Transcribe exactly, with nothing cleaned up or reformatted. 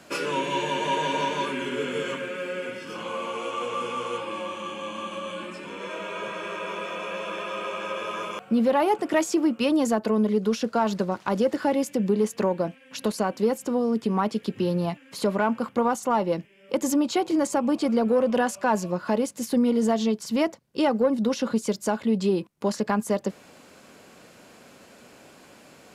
Невероятно красивые пения затронули души каждого. Одеты хористы были строго, что соответствовало тематике пения. Все в рамках православия. Это замечательное событие для города Рассказово. Хористы сумели зажечь свет и огонь в душах и сердцах людей после концертов.